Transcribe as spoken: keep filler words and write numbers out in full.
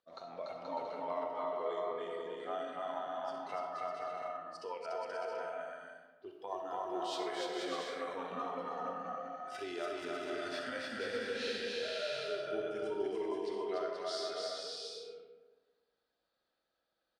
Står där tulpaner och fria